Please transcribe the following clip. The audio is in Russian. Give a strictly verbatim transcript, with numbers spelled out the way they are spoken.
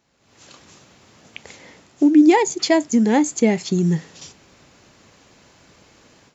у меня сейчас династия афин